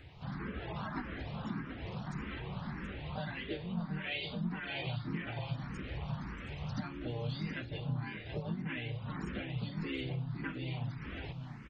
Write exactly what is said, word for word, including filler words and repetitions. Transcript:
Tại thứ hai tháng hai là buổi tối này trong chuyến đi